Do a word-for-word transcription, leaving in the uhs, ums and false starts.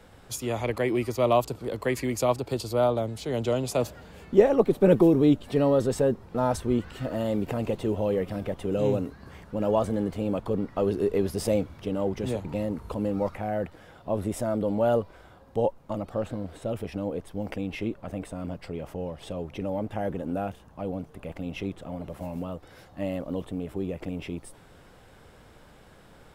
Yeah, I had a great week as well, off the, a great few weeks off the pitch as well. I'm sure you're enjoying yourself. Yeah, look, it's been a good week. Do you know, as I said last week, um, you can't get too high or you can't get too low. Mm. And when I wasn't in the team, I couldn't. I was. It was the same. Do you know, just yeah. again, come in, work hard. Obviously, Sam done well, but on a personal, selfish note, it's one clean sheet. I think Sam had three or four. So, do you know, I'm targeting that. I want to get clean sheets. I want to perform well, um, and ultimately, if we get clean sheets,